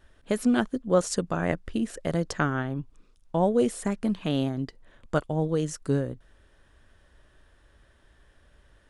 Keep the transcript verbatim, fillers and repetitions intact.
His method was to buy a piece at a time, always secondhand, but always good.